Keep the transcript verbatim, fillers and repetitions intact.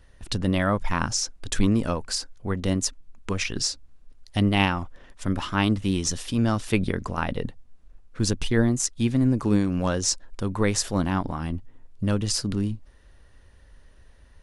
to the narrow pass between the oaks were dense bushes, and now from behind these a female figure glided, whose appearance even in the gloom was, though graceful in outline, noticeably